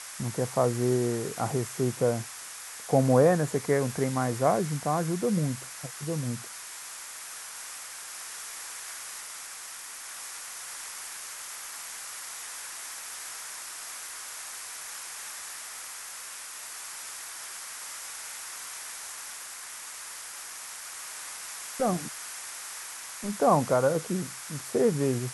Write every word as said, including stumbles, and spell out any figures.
não quer fazer a receita como é, né? Você quer um trem mais ágil, então ajuda muito, ajuda muito. Então, então, cara, aqui, cerveja.